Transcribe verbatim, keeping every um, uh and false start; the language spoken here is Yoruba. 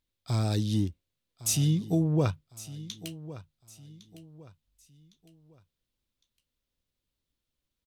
ààyè tí ó wà.